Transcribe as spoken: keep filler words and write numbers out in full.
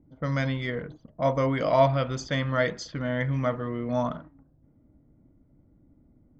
for many years, although we all have the same rights to marry whomever we want.